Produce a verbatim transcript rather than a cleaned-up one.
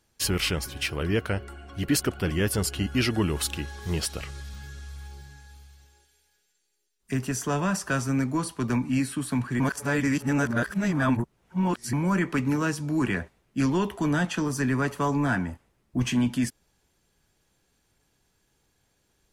в совершенстве человека епископ Тольяттинский и Жигулевский Нестор. Эти слова сказаны Господом Иисусом Христом. В море поднялась буря, и лодку начало заливать волнами. Ученики